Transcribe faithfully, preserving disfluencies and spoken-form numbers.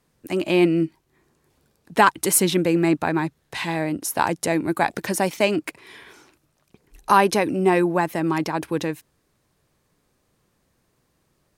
in that decision being made by my parents that I don't regret, because I think I don't know whether my dad would have